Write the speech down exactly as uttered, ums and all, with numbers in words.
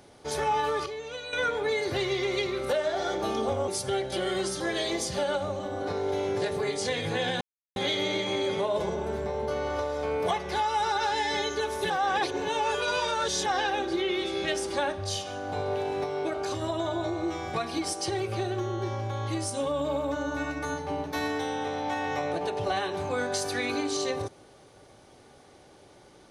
So here we leave them alone. Spectres raise hell if we take them home. What kind of fire shall he miscatch? We're calm, but he's taken his own. But the plant works three shifts.